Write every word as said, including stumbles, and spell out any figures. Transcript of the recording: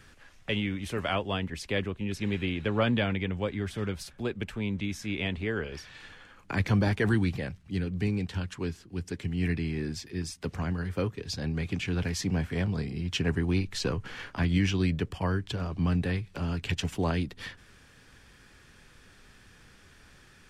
and you, you sort of outlined your schedule. Can you just give me the, the rundown again of what your sort of split between D C and here is? I come back every weekend. You know, being in touch with, with the community is is the primary focus, and making sure that I see my family each and every week. So I usually depart uh, Monday, uh, catch a flight.